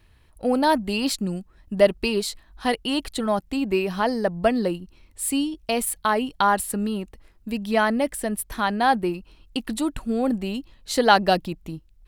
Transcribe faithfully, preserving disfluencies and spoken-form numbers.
ਉਨ੍ਹਾਂ ਦੇਸ਼ ਨੂੰ ਦਰਪੇਸ਼ ਹਰੇਕ ਚੁਣੌਤੀ ਦੇ ਹੱਲ ਲੱਭਣ ਲਈ ਸੀਐੱਸਆਈਆਰ ਸਮੇਤ ਵਿਗਿਆਨਕ ਸੰਸਥਾਨਾਂ ਦੇ ਇਕਜੁੱਟ ਹੋਣ ਦੀ ਸ਼ਲਾਘਾ ਕੀਤੀ।